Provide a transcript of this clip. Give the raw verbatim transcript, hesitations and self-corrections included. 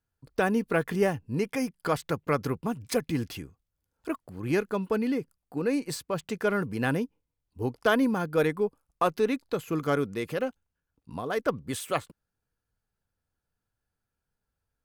भुक्तानी प्रक्रिया निकै कष्टप्रद रूपमा जटिल थियो, र कुरियर कम्पनीले कुनै स्पष्टीकरण बिना नै भुक्तानी माग गरेको अतिरिक्त शुल्कहरू देखेर मलाई त विश्वास